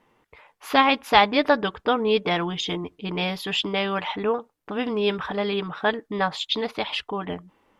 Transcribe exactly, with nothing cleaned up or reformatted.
Saɛid Seɛdi d aduktur n yiderwicen, yenna-as ucennay uleḥlu: ṭṭbib n yimexlal yemxel neɣ s tecnast iḥeckulen.